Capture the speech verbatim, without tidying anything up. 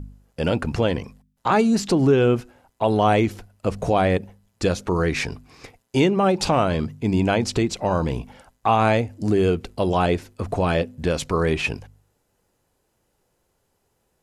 and uncomplaining. I used to live a life of quiet desperation. In my time in the United States Army, I lived a life of quiet desperation.